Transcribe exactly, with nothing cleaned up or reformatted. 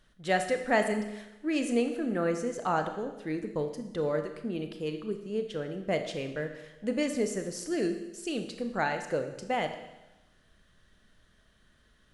Just at present, reasoning from noises audible through the bolted door that communicated with the adjoining bedchamber, the business of a sleuth seemed to comprise going to bed.